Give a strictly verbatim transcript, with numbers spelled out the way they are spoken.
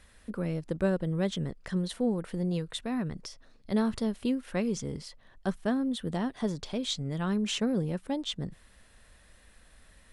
Gray of the Bourbon Regiment comes forward for the new experiment, and after a few phrases, affirms without hesitation that I am surely a Frenchman.